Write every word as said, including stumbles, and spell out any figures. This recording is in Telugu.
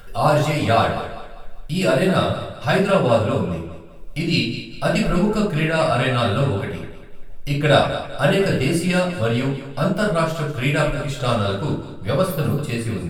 RJ yard. ఈ అరేనా హైదరాబాద్ లో ఉంది. ఇది అతి ప్రముఖ క్రీడా అరేనాల్లో ఒకటి. ఇక్కడ అనేక దేశీయ మరియు అంతర్రాష్ట్ర క్రీడా ప్రతిష్టానాలకు వ్యవస్థను చేసి ఉంది.